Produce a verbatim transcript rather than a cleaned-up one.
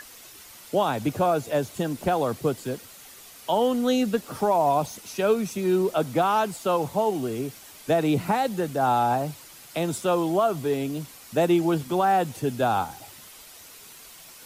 Why? Because, as Tim Keller puts it, only the cross shows you a God so holy that he had to die, and so loving that he was glad to die.